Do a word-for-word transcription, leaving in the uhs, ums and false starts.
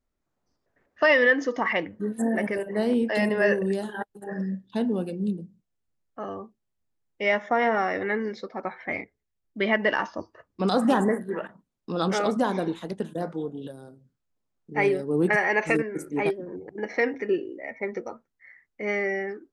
فيا يونان صوتها حلو، يا لكن يعني ما... ليته يا عالم، حلوة جميلة. اه، هي فيا يونان صوتها تحفة يعني، بيهدي الأعصاب. ما انا قصدي على الناس دي بقى، ما انا مش اه، قصدي على الحاجات الراب وال و- ايوه، وويجز انا انا والناس فهمت، دي، لا. ايوه انا فهمت ال... فهمت بقى.